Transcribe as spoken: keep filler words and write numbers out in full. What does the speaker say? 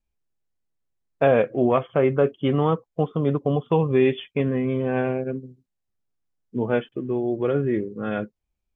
É, o açaí daqui não é consumido como sorvete, que nem é no resto do Brasil, né?